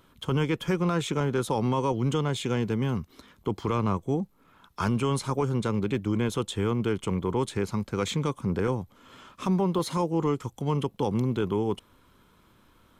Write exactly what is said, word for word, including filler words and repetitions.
저녁에 퇴근할 시간이 돼서 엄마가 운전할 시간이 되면 또 불안하고 안 좋은 사고 현장들이 눈에서 재현될 정도로 제 상태가 심각한데요. 한 번도 사고를 겪어본 적도 없는데도